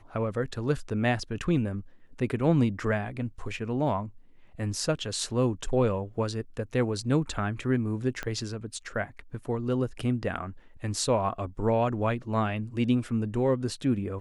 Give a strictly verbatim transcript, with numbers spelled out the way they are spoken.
however, to lift the mass between them, they could only drag and push it along, and such a slow toil was it that there was no time to remove the traces of its track before Lilith came down and saw a broad white line leading from the door of the studio